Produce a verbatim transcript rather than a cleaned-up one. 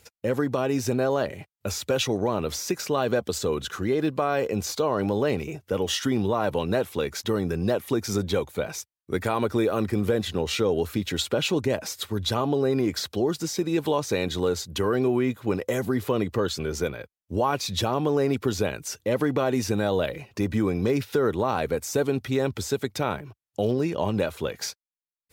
Everybody's in L A, a special run of six live episodes created by and starring Mulaney that'll stream live on Netflix during the Netflix is a Joke Fest. The comically unconventional show will feature special guests where John Mulaney explores the city of Los Angeles during a week when every funny person is in it. Watch John Mulaney Presents Everybody's in L A, debuting May third live at seven p.m. Pacific Time, only on Netflix.